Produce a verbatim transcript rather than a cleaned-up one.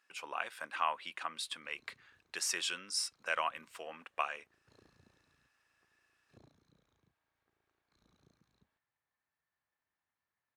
spiritual life and how he comes to make decisions that are informed by